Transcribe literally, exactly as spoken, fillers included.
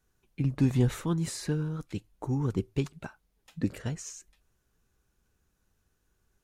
Il devient fournisseur des cours des Pays-Bas, de Grèce.